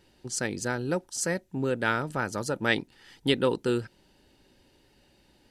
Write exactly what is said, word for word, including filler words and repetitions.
xảy ra lốc sét, mưa đá và gió giật mạnh, nhiệt độ từ